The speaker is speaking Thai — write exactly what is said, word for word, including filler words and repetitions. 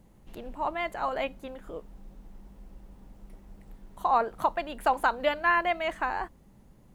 กินพ่อแม่จะเอาอะไรกินคือขอขอเป็นอีกสองสามเดือนหน้าได้ไหมคะ